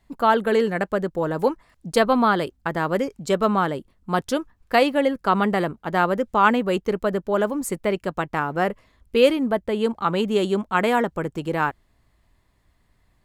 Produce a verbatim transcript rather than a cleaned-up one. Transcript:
கால்களில் நடப்பது போலவும், ஜபமாலை அதாவது ஜெபமாலை மற்றும் கைகளில் கமண்டலம் அதாவது பானை வைத்திருப்பது போலவும் சித்தரிக்கப்பட்ட அவர், பேரின்பத்தையும் அமைதியையும் அடையாளப்படுத்துகிறார்.